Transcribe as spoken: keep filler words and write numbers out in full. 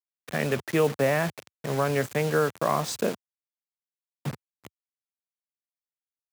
kind of peel back and run your finger across it.